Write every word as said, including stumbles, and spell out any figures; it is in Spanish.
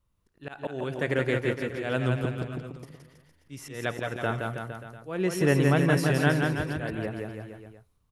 La, oh, esta creo que te estoy regalando un punto. Dice la cuarta. ¿Cuál es el animal nacional de Australia?